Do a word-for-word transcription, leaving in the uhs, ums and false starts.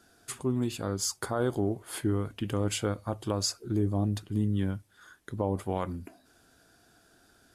Ursprünglich als Kairo für die deutsche Atlas-Levant-Linie gebaut worden.